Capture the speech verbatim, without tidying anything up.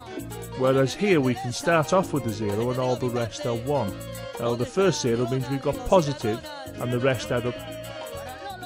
Whereas here we can start off with a zero and all the rest are one. Now the first zero means we've got positive and the rest add up